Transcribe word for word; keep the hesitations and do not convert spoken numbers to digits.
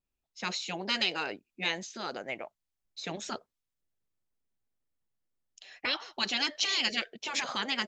小熊的那个原色的那种熊色。然后我觉得这个就就是和那个